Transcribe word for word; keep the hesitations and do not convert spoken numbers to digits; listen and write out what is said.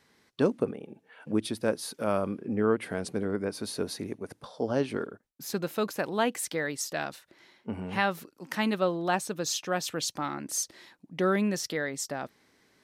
dopamine, which is that um, neurotransmitter that's associated with pleasure. So the folks that like scary stuff mm-hmm. have kind of a less of a stress response during the scary stuff.